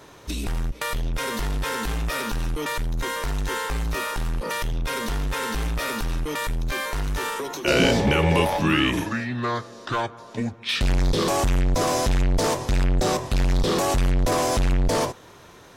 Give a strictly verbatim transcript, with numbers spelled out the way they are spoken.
And number three, Rina Cappuccino.